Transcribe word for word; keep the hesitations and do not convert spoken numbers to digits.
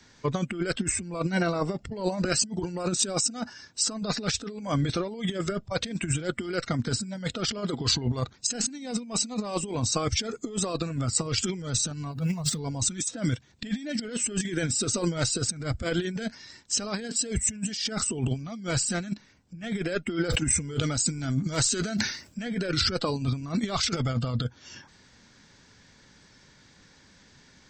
Vatan dövlət rüsumlarından əlavə pul alan rəsmi qurumların siyahısına standartlaşdırılma, metrologiya və patent üzrə Dövlət Komitəsinin əməkdaşları da qoşulublar. Səsinin yazılmasına razı olan sahibkar öz adının və çalışdığı müəssisənin adının açıqlamasını istəmir. Dediyinə görə söz gedən istehsal müəssisəsinin rəhbərliyində səlahiyyət isə üçüncü şəxs olduğundan müəssisənin nə qədər dövlət rüsumu ödəməsindən, müəssisədən nə qədər rüşvət alındığından yaxşı xəbərdardır.